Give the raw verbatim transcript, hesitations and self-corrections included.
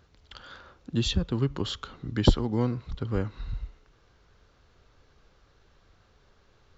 десятый выпуск бесогон тв